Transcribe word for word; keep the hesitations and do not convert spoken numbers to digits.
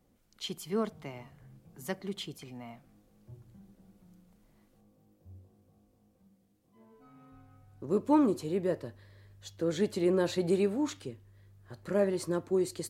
Четвертое, заключительное. Вы помните, ребята, что жители нашей деревушки отправились на поиски